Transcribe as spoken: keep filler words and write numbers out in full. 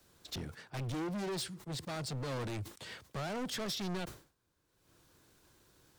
you. I gave you this responsibility, but I don't trust you enough